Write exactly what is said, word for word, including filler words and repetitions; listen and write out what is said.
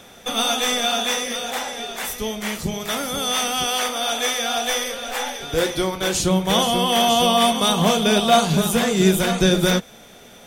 علی علی تو میخونم علی علی بدون شما محال لحظه ای زنده